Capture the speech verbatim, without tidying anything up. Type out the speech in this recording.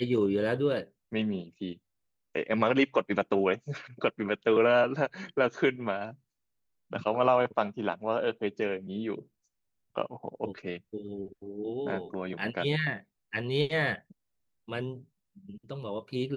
อยู่อยู่แล้วด้วยไม่มีพี่เอ๊ะมันก็รีบกดปิดประตูเลย กดปิดประตูแล้วแล้วแล้วขึ้นมาแต่เขามาเล่าให้ฟังทีหลังว่าเออเคยเจออย่างนี้อยู่ก็โอ้โหโอเคโอ้โหน่ากลัวอยู่เหอัมืนอนกันเนี้ยอันเนี้ยมันต้องบอกว่าพีค